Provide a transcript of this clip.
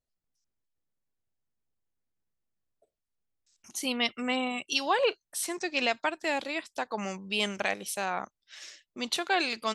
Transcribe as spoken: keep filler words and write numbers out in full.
Sí, me, me, igual siento que la parte de arriba está como bien realizada. Me choca el